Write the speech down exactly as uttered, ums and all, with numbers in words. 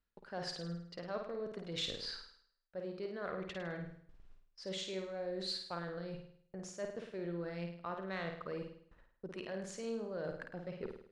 custom to help her with the dishes, but he did not return. So she arose finally and set the food away automatically with the unseeing look of a